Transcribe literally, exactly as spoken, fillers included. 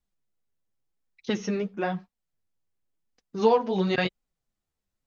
Kesinlikle. Zor bulunuyor.